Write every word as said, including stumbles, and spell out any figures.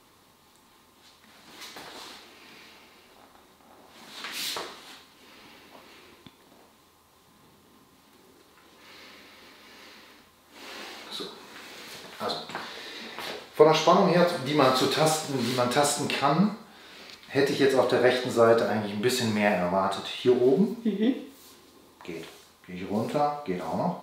So. Also, von der Spannung her, die man zu tasten, die man tasten kann, hätte ich jetzt auf der rechten Seite eigentlich ein bisschen mehr erwartet. Hier oben mhm. geht. Gehe ich runter, geht auch noch.